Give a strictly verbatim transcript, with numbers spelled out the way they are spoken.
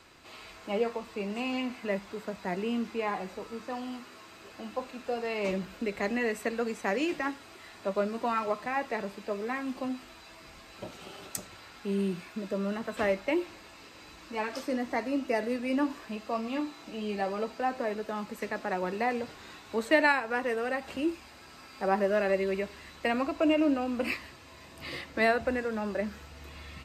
Ya yo cociné, la estufa está limpia. Eso, hice un, un poquito de, de carne de cerdo guisadita. Lo comí con aguacate, arrocito blanco. Y me tomé una taza de té. Ya la cocina está limpia. Luis vino y comió y lavó los platos. Ahí lo tengo que secar para guardarlo. Puse la barredora aquí. La barredora, le digo yo. Tenemos que ponerle un nombre. Me voy a poner un nombre.